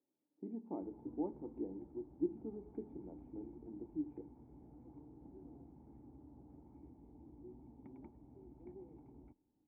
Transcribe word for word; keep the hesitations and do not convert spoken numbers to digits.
He decided to boycott games with digital restriction management in the future.